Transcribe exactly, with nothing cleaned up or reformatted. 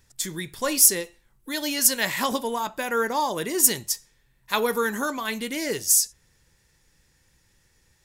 To replace it really isn't a hell of a lot better at all. It isn't. However, in her mind, it is.